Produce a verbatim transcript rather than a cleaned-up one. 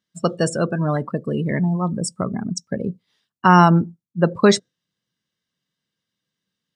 flip this open really quickly here. And I love this program. It's pretty. Um, the push